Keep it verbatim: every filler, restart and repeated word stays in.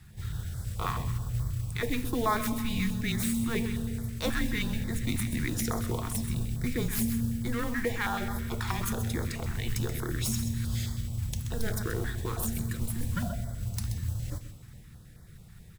Um, I think philosophy is based, like, everything is basically based on philosophy, because in order to have a concept, you have to have an idea first, and that's where philosophy comes in.